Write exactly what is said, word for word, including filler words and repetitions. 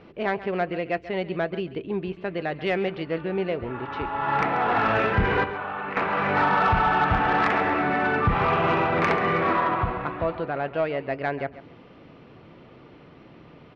e anche una delegazione di Madrid in vista della G M G del duemilaundici. Accolto dalla gioia e da grande